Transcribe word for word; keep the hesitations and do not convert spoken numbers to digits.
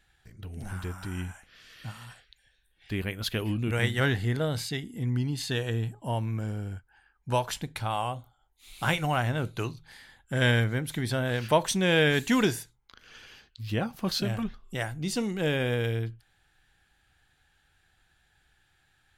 Du, nej, det, det, nej. Det er rent og skal udnytte. Jeg vil hellere se en miniserie om øh, voksne Carl. Nej, nej, han er jo død. Øh, hvem skal vi så have? Voksne Judith. Ja, for eksempel. Ja, ja ligesom... Øh,